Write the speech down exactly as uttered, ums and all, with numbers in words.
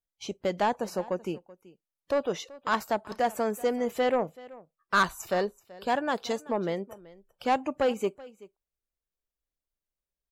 și pe dată socoti. Totuși, asta putea să însemne Feron. Astfel, chiar în acest moment, chiar după execuție,